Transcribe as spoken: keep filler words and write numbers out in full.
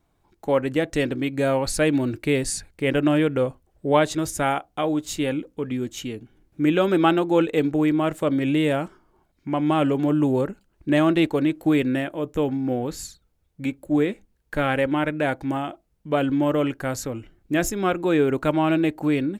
kod jatend migao Simon Case kendo noyudo wachno saa auchiel odiochieng'. Milome manogol e mbui mar familia mamalo moluor ne ondiko ni Queen ne otho mos gi kwe kare mar dak ma Balmoral Castle. Nyasi mar goyo erokamano ne Queen